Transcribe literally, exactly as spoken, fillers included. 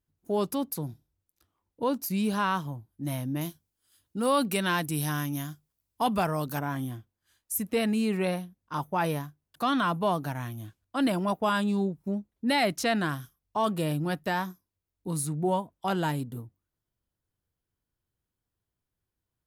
Kwa ụtụtụ, otu ihe ahụ na-eme. N'oge na-adịghị anya, ọ bara ọgaranya site n'ire akwa ya. Ka ọ na-aba ọgaranya, ọ na-enwekwa anya ukwu, na-eche na ọ ga-enweta ozugbo ọlaedo.